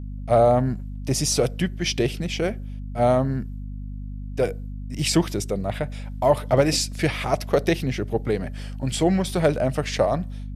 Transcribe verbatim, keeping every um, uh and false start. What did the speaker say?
Ähm, das ist so eine typisch technische. Ähm, der, ich suche das dann nachher. Auch, aber das ist für hardcore technische Probleme. Und so musst du halt einfach schauen,